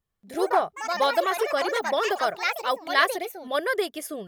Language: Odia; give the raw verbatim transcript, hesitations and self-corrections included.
ଧ୍ରୁବ, ବଦମାସି କରିବା ବନ୍ଦ କର ଆଉ କ୍ଲାସରେ ମନ ଦେଇକି ଶୁଣ୍।